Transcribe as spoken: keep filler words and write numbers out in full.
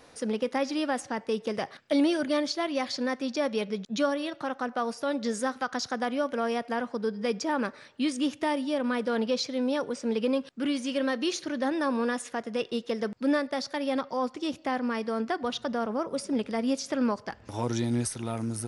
so'mlik tajriba sifatida ekildi. Ilmiy o'rganishlar yaxshi natija berdi. Joriy yil Qoraqalpog'iston, Jizzax va Qashqadaryo viloyatlari hududida jami yuz gektar yer maydoniga shirinmiya o'simligining bir yuz yigirma besh turidan namuna sifatida ekildi. Bundan tashqari yana olti gektar maydonda boshqa dorivor o'simliklar yetishtirilmoqda. Xorijiy investorlarimizni